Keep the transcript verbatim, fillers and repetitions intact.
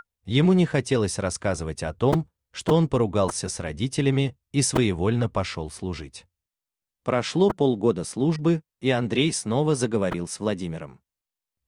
Ему не хотелось рассказывать о том, что он поругался с родителями и своевольно пошел служить. Прошло полгода службы, и Андрей снова заговорил с Владимиром.